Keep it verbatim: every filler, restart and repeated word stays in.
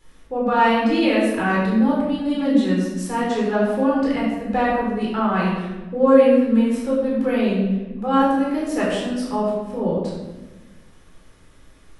For by ideas I do not mean images such as are formed at the back of the eye or in the midst of the brain, but the conceptions of thought.